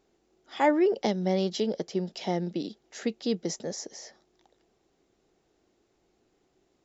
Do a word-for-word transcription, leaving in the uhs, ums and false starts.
hiring and managing a team can be tricky business